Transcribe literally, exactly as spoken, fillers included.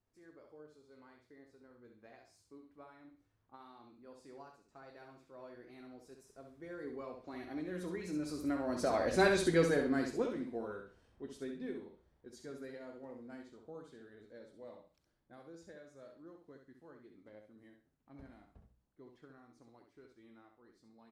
here, but horses, in my experience, have never been that spooked by them. Um, you'll see lots of tie downs for all your animals. It's a very well planned. I mean, there's a reason this is the number one seller. It's not just because they have a nice living quarter, which they do. It's because they have one of the nicer horse areas as well. Now this has, uh, real quick, before I get in the bathroom here, I'm going to go turn on some electricity and operate some lights.